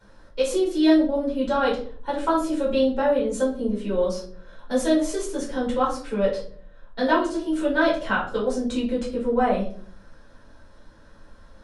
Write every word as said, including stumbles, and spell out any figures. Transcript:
It seems the young woman who died had a fancy for being buried in something of yours, and so the sisters come to ask for it, and I was looking for a nightcap that wasn't too good to give away."